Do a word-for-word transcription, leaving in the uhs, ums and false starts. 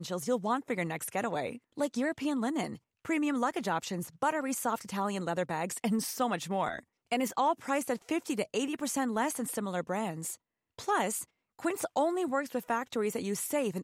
you'll want for your next getaway, like European linen, premium luggage options, buttery soft Italian leather bags, and so much more. And is all priced at fifty to eighty percent less than similar brands. Plus, Quince only works with factories that use safe and